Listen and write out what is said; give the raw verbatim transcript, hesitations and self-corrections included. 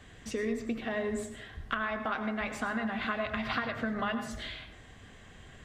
series because I bought Midnight Sun and I had it, I've had it for months.